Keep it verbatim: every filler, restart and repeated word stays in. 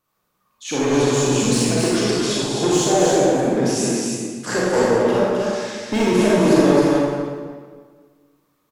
Sur les réseaux sociaux, c'est pas quelque chose qui se ressent sur nous, mais c'est très fort. Et les femmes,